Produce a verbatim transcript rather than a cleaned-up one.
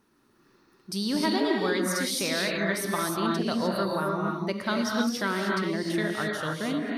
Do you have any words to share in responding to the overwhelm that comes with trying to nurture our children?